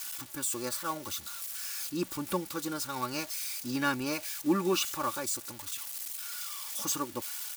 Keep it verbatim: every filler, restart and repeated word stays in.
부패 속에 살아온 것인가. 이 분통 터지는 상황에 이남이의 울고 싶어라가 있었던 거죠. 호소록도